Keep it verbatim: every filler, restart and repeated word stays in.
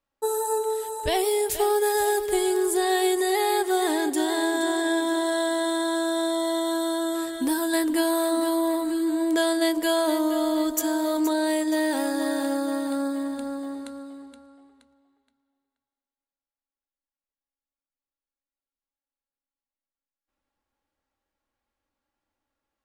Paying for the things I never done. Don't let go, don't let go to my love.